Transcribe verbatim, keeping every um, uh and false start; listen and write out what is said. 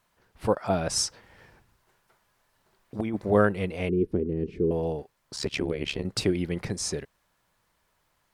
for us, we weren't in any financial situation to even consider